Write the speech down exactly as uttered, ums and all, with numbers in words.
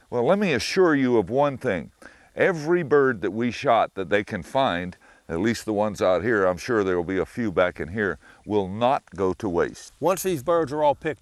Well, let me assure you of one thing. Every bird that we shot that they can find, at least the ones out here, I'm sure there will be a few back in here, will not go to waste. Once these birds are all picked